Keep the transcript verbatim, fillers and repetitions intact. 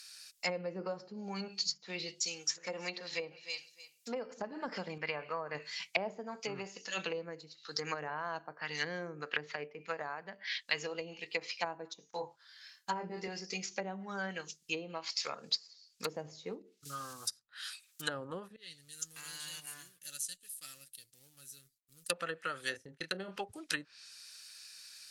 É, mas eu gosto muito de Stranger Things, quero muito ver. Meu, sabe uma que eu lembrei agora? Essa não teve Hum. esse problema de, tipo, demorar pra caramba pra sair temporada, mas eu lembro que eu ficava, tipo, ai meu Deus, eu tenho que esperar um ano. Game of Thrones. Você assistiu? Nossa. Não, não vi ainda. Minha namorada já Ah, viu. Ela sempre fala que é bom, mas eu nunca parei pra ver, assim, porque também é um pouco comprido.